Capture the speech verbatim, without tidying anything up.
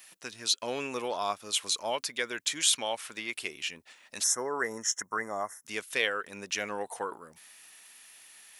that his own little office was altogether too small for the occasion, and so arranged to bring off the affair in the general courtroom.